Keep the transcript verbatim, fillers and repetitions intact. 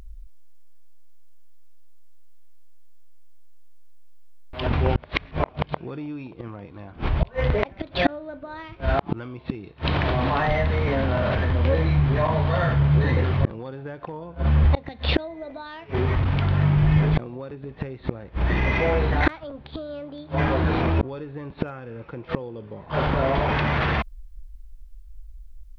What are you eating right now? A Coca-Cola bar. Let me see it. Miami and uh, we all learn. And what is that called? A Coca-Cola bar. And what does it taste like? Cotton candy. What is inside of a controller bar?